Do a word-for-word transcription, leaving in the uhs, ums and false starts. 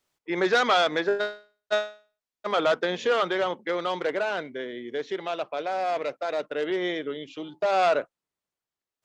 Y me llama, me llama la atención, digamos, que es un hombre grande y decir malas palabras, estar atrevido, insultar.